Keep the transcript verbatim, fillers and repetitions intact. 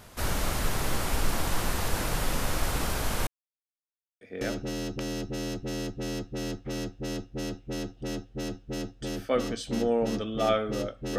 To focus more on the low